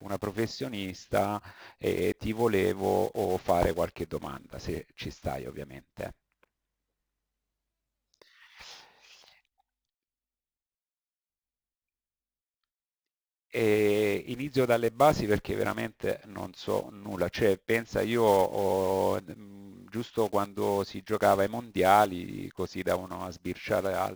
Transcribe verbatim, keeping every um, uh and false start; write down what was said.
una professionista e ti volevo fare qualche domanda, se ci stai ovviamente. E inizio dalle basi perché veramente non so nulla, cioè pensa io ho, giusto quando si giocava ai mondiali, così da una sbirciata